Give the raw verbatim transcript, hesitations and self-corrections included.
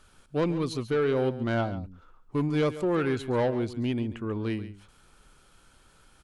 One was a very old man, whom the authorities were always meaning to relieve.